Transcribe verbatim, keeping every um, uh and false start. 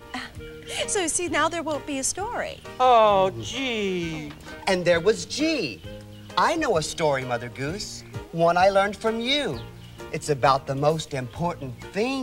So, see, now there won't be a story. Oh, gee. And there was G. I know a story, Mother Goose. One I learned from you. It's about the most important thing